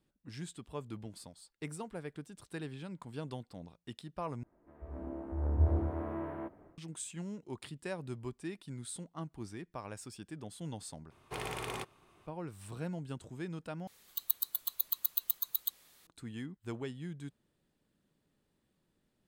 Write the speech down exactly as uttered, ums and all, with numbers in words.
Juste preuve de bon sens. Exemple avec le titre Television qu'on vient d'entendre, et qui parle injonction aux critères de beauté qui nous sont imposés par la société dans son ensemble. Parole vraiment bien trouvée, notamment To you, the way you do